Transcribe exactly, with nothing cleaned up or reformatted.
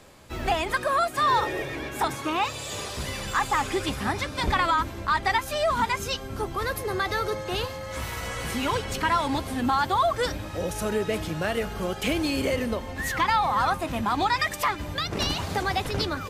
連続放送。そして朝くじさんじゅっぷんからは新しいお話。ここのつの魔道具って？強い力を持つ魔道具。恐るべき魔力を手に入れるの。力を合わせて守らなくちゃ。待って、友達にも